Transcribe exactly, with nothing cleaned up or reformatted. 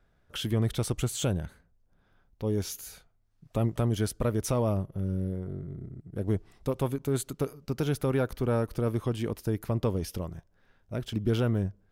krzywionych czasoprzestrzeniach. To jest, tam, tam już jest prawie cała, jakby, to, to, to, jest, to, to też jest teoria, która, która wychodzi od tej kwantowej strony, tak? Czyli bierzemy